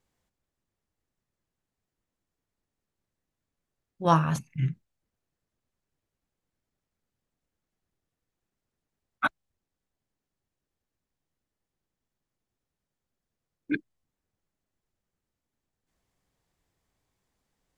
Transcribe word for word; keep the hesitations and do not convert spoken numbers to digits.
哇塞，